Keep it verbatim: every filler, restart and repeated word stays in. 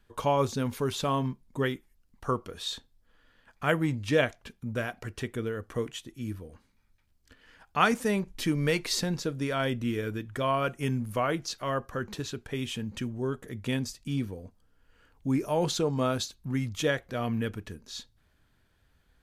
caused them for some great purpose. I reject that particular approach to evil. I think to make sense of the idea that God invites our participation to work against evil, we also must reject omnipotence.